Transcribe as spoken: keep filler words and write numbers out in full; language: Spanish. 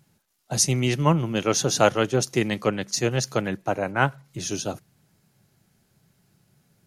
Asimismo, numerosos arroyos tienen conexiones con el Paraná y sus afluentes.